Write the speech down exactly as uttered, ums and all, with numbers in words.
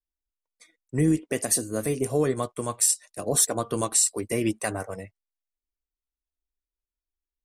Nüüd peetakse teda veelgi hoolimatumaks ja oskamatumaks kui David Cameroni.